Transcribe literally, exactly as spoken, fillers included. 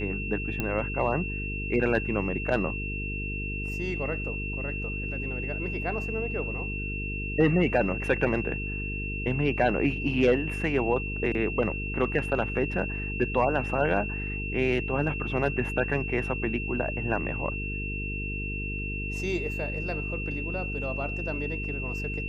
eh, del Prisionero de Azkaban era latinoamericano. Sí, correcto, correcto, es latinoamericano. Mexicano, si no me equivoco, ¿no? Es mexicano, exactamente. Es mexicano. Y, y él se llevó, eh, bueno, creo que hasta la fecha de toda la saga, eh, todas las personas destacan que esa película es la mejor. Sí, esa es la mejor película, pero aparte también hay que reconocer que